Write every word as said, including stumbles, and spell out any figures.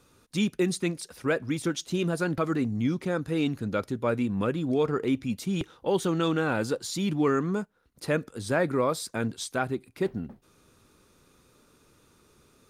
Deep Instinct's threat research team has uncovered a new campaign conducted by the Muddy Water A P T, also known as Seedworm, Temp Zagros, and Static Kitten.